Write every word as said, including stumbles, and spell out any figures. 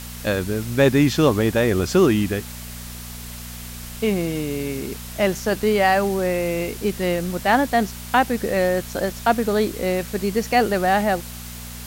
Hvad er det, I sidder med i dag, eller sidder I i dag? Øh, altså, det er jo øh, et øh, moderne dansk træbyg, øh, træbyggeri, øh, fordi det skal det være her